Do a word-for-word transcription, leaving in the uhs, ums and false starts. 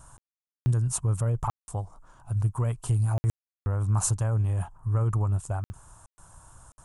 Descendants were very powerful, and the great King Alexander of Macedonia rode one of them.